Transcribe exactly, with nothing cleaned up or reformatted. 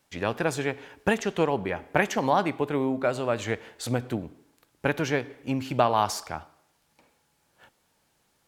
Ale teraz, že prečo to robia? Prečo mladí potrebujú ukazovať, že sme tu? Pretože im chýba láska.